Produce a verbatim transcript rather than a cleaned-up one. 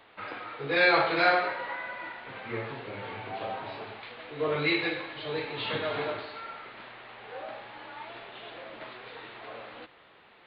And then after that, yeah, we're going to leave them so they can share that with us.